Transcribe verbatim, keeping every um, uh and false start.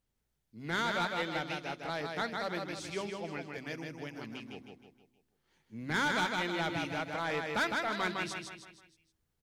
Nada en la vida trae tanta bendición como el tener un buen amigo. Nada en la vida trae tanta maldición